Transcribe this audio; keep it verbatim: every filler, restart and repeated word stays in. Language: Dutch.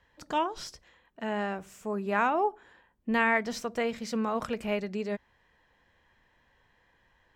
podcast uh, voor jou naar de strategische mogelijkheden die er